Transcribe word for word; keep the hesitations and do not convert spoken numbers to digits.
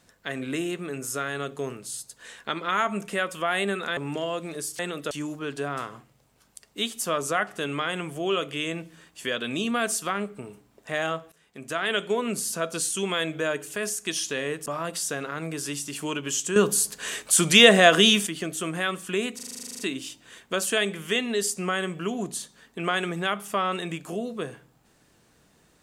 ein Leben in seiner Gunst. Am Abend kehrt Weinen ein, am Morgen ist Wein und Jubel da. Ich zwar sagte in meinem Wohlergehen, ich werde niemals wanken. Herr, in deiner Gunst hattest du meinen Berg festgestellt, bargst dein Angesicht, ich wurde bestürzt. Zu dir, Herr, rief ich und zum Herrn flehte ich. Was für ein Gewinn ist in meinem Blut, in meinem Hinabfahren in die Grube.